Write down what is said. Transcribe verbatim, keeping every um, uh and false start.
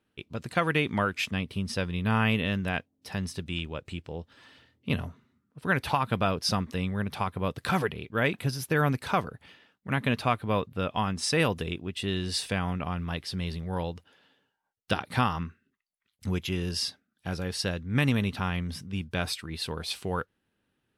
But the cover date, March nineteen seventy-nine, and that tends to be what people, you know, if we're going to talk about something, we're going to talk about the cover date, right? Because it's there on the cover. We're not going to talk about the on sale date, which is found on Mike's Amazing World dot com, which is, as I've said many, many times, the best resource for